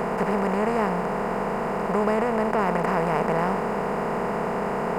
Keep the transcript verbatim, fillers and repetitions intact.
แต่เพียงวันนี้หรือยังรู้ไหมเรื่องนั้นกลายเป็นข่าวใหญ่ไปแล้ว